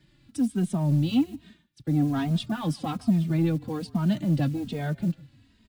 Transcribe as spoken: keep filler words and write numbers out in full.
What does this all mean? Let's bring in Ryan Schmelz, Fox News radio correspondent and W J R con-